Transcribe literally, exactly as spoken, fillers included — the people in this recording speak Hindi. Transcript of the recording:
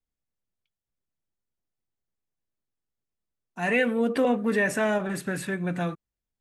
अरे वो तो आप कुछ ऐसा स्पेसिफिक बताओ।